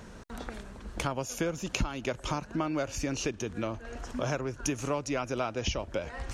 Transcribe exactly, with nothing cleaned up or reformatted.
Cafodd ffyrdd i cae ger Parc Manwerthu yn Llandudno oherwydd difrod i adeiladau siopau.